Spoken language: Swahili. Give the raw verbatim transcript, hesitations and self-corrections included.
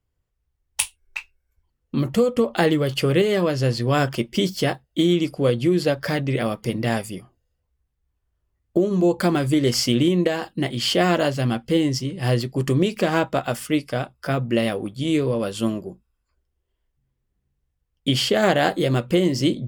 Mtoto aliwachorea wazazi wake picha ili kuwajuza kadri awapendavyo. Umbo kama vile silinda na ishara za mapenzi hazikutumika hapa Afrika kabla ya ujio wa wazungu. Ishara ya mapenzi